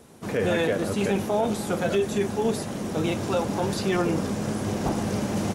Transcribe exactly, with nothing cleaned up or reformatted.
Okay, the, I get the season okay. fogs, so if I do it too close, I'll get little clumps here. And